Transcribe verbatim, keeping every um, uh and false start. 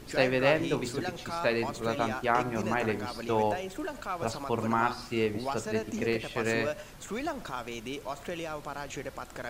stai vedendo, visto che ci stai dentro da tanti anni, ormai l'hai visto trasformarsi, hai visto atleti crescere.